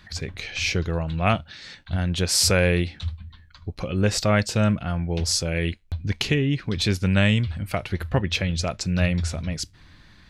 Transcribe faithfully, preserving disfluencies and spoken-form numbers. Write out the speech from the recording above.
sugar on that, and just say we'll put a list item and we'll say the key, which is the name. In fact, we could probably change that to name because that makes